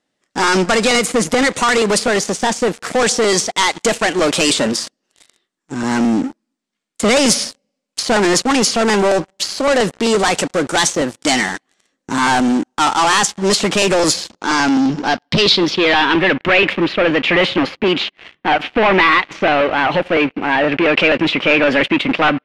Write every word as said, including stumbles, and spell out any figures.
Um, but again, it's this dinner party with sort of successive courses at different locations. Um, today's sermon, this morning's sermon will sort of be like a progressive dinner. Um, I'll ask Mister Cagle's um, uh, patience here. I'm going to break from sort of the traditional speech uh, format, so uh, hopefully uh, it'll be okay with Mister Cagle as our speech and club